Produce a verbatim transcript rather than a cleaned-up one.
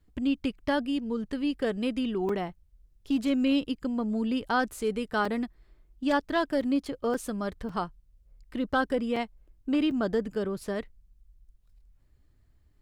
अपनी टिकटा गी मुलतवी करने दी लोड़ ऐ की जे में इक ममूली हादसे दे कारण यात्रा करने च असमर्थ हा। कृपा करियै मेरी मदद करो, सर।